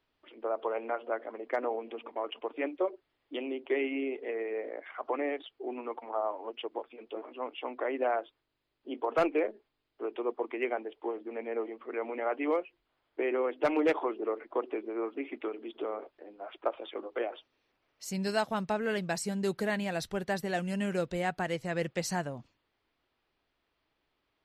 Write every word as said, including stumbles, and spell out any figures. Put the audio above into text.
presentada por el Nasdaq americano, un dos coma ocho por ciento, y el Nikkei eh, japonés un uno coma ocho por ciento. Son, son caídas importantes, sobre todo porque llegan después de un enero y un febrero muy negativos, pero están muy lejos de los recortes de dos dígitos vistos en las plazas europeas. Sin duda, Juan Pablo, la invasión de Ucrania a las puertas de la Unión Europea parece haber pesado.